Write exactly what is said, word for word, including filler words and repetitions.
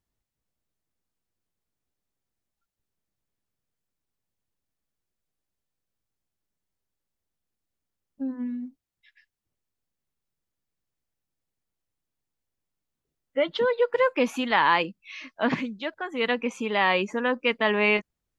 Mm, De hecho, yo creo que sí la hay. Yo considero que sí la hay, solo que tal vez